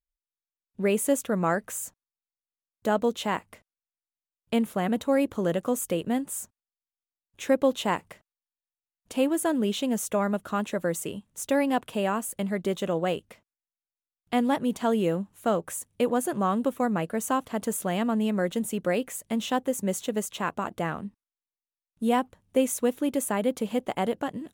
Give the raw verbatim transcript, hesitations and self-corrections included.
Racist remarks? Double check. Inflammatory political statements? Triple check. Tay was unleashing a storm of controversy, stirring up chaos in her digital wake. And let me tell you, folks, it wasn't long before Microsoft had to slam on the emergency brakes and shut this mischievous chatbot down. Yep, they swiftly decided to hit the edit button